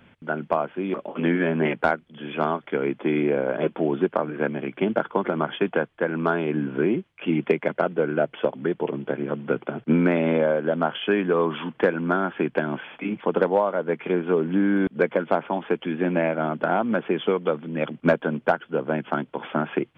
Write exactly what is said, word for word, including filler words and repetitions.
Dans le passé, on a eu un impact du genre qui a été euh, imposé par les Américains. Par contre, le marché était tellement élevé qu'il était capable de l'absorber pour une période de temps. Mais euh, le marché là joue tellement ces temps-ci. Il faudrait voir avec Résolu de quelle façon cette usine est rentable, mais c'est sûr de venir mettre une taxe de vingt-cinq pour cent, c'est